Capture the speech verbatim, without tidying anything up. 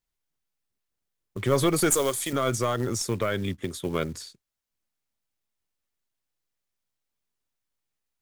Okay, was würdest du jetzt aber final sagen, ist so dein Lieblingsmoment?